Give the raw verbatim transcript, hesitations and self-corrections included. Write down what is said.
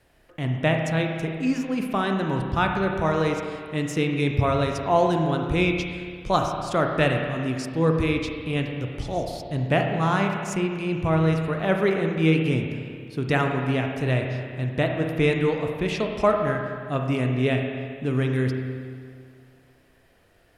and bet type to easily find the most popular parlays and same game parlays all in one page. Plus, start betting on the Explore page and the Pulse, and bet live same game parlays for every N B A game. So download the app today and bet with FanDuel, official partner of the N B A. The Ringers